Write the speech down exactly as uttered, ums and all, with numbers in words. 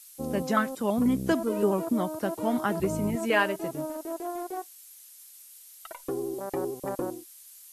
sacarton nokta w org nokta com adresini ziyaret edin.